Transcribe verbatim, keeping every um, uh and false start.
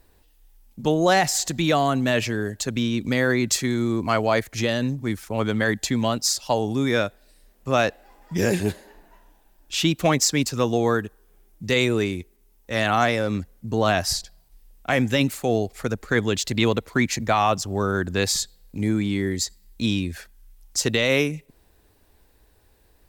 blessed beyond measure to be married to my wife, Jen. We've only been married two months. Hallelujah. But she points me to the Lord daily, and I am blessed. I am thankful for the privilege to be able to preach God's word this New Year's Eve. Today,